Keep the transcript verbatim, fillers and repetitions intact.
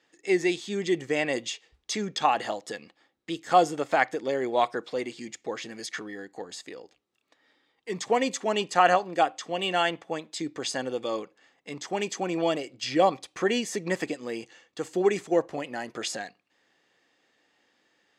is a huge advantage to Todd Helton because of the fact that Larry Walker played a huge portion of his career at Coors Field. In twenty twenty, Todd Helton got twenty-nine point two percent of the vote. In twenty twenty-one, it jumped pretty significantly to forty-four point nine percent.